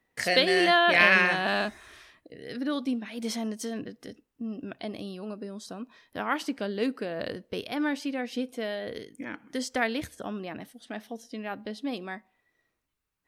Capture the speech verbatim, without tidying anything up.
spelen. Ja. En, uh, ik bedoel, die meiden zijn het, het, het en één jongen bij ons dan. De hartstikke leuke P M'ers die daar zitten. Ja. Dus daar ligt het allemaal niet aan. En volgens mij valt het inderdaad best mee. Maar